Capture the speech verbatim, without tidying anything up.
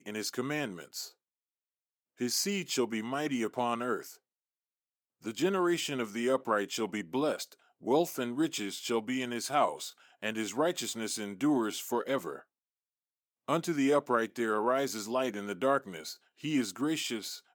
in his commandments. His seed shall be mighty upon earth. The generation of the upright shall be blessed. Wealth and riches shall be in his house, and his righteousness endures forever. Unto the upright there arises light in the darkness. He is gracious